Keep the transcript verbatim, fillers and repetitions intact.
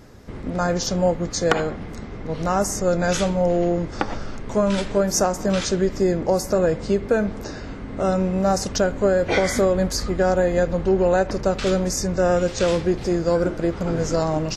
najviše moguće od nas. Ne znamo u kojim, u kojim sastavima će biti ostale ekipe. Nas očekuje posle olimpijskih igara jedno dugo leto, tako da mislim da, da će ovo biti dobre pripreme za ono